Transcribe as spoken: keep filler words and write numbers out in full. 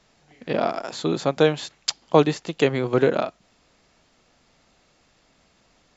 Yeah, so sometimes all these thing can be avoided ah